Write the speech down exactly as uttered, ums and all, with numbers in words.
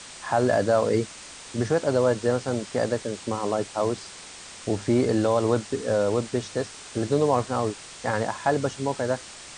حل اداه وايه، بشويه ادوات زي مثلا في اداه كان اسمها لايت هاوس، وفي اللي هو الويب آه ويب بيج تيست. الاثنين دول معروفين قوي، يعني حل باش الموقع ده